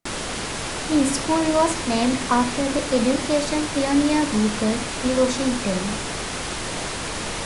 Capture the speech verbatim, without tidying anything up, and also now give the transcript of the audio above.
The school was named after the education pioneer Booker T. Washington.